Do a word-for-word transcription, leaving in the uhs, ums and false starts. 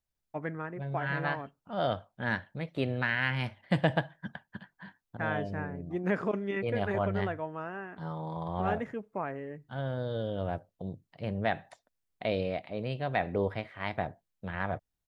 พอเป็นม้านี่มันปล่อยมานะให้รอดเอออ่ะไม่กินม้าไง เใช่ใช่ออกินแต่คนไงกินเครื่องในคนอแต่คนนะร่อยกว่าม้าอ๋อแบบม้านี่คือปล่อยเออแบบผมเห็นแบบไอ้ไอ้นี่ก็แบบดูคล้ายๆแบบม้าแบบ